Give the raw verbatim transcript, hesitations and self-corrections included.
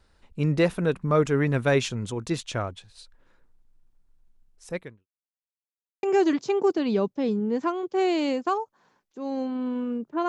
indefinite motor innervations or discharges. Second, 챙겨줄 친구들이 옆에 있는 상태에서 좀 편한